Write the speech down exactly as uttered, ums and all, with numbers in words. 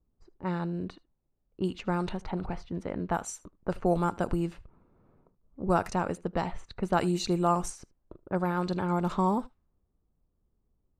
and each round has ten questions in. That's the format that we've worked out is the best, because that usually lasts around an hour and a half.